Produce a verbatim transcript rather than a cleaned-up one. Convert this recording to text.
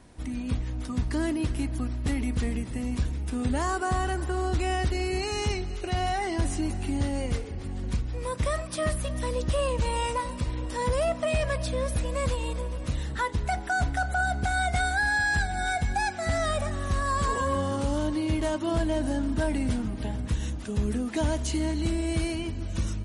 తూకానికి పుత్తడి పెడితే తులాభారం తూగేది ప్రేయసికే ముఖం చూసి పలికే వేళ అదే ప్రేమ చూసిన నేను హత్తుకోకపోతానా అందగాడా నీడబోల వెంబడి ఉంటా తోడుగా చెలి